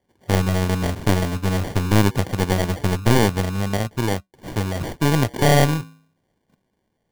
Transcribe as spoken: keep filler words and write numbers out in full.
ומאלה מעשו למדינה שלי בתוך הדבר הזה של הבור, ואני אמרתי לה, ולהסתיר נפל